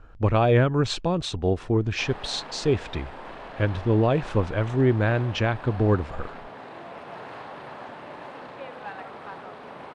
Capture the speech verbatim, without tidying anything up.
but I am responsible for the ship's safety and the life of every man Jack aboard of her.